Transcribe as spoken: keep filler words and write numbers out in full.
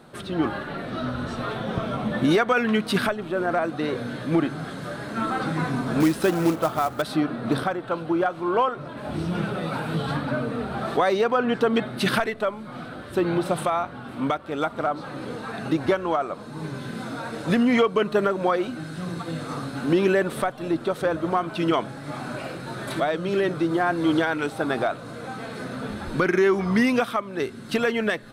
ci ñun yebal ñu ci xalif général des Mourides muy sëñ Mountakha Bachir di xaritam bu yàgg lool waaye yebal ñu tamit ci xaritam sëñ Moustapha Mbacké Lakram di genn wàllam lim ñu yóbbante nag mooy mi ngi leen fàttali cofeel bi mu am ci ñoom waaye mi ngi leen di ñaan ñu ñaanal Sénégal ba réew mii nga xam ne ci la ñu nekk